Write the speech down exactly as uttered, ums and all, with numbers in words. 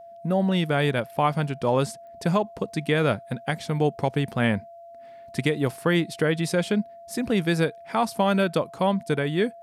normally valued at five hundred dollars, to help put together an actionable property plan. To get your free strategy session, simply visit housefinder dot com dot a u